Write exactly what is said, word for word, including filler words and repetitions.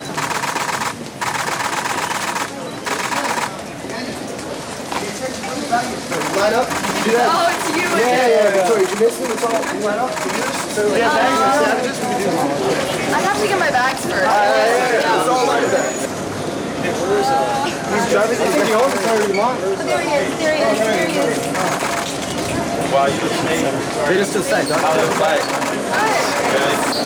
Line up. Do that. Oh, it's you. Yeah, yeah, yeah. Victoria, you missed it. It's all line up. So we have bags and sandwiches. We can do them. I'd have to get my bags first. Uh, yeah, yeah, yeah. It's all line bags. He's driving. He's taking home. He's already on. There he is. There he is. There he is. Wow, you just made him. They just still say, don't they?